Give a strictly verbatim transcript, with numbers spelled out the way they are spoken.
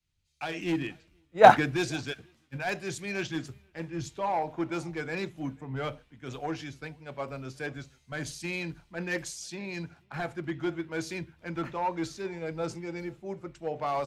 I eat it. Yeah. Okay, this is it. And I eat this Wiener Schnitzel. And this dog who doesn't get any food from her because all she's thinking about on the set is my scene, my next scene. I have to be good with my scene. And the dog is sitting and doesn't get any food for twelve hours.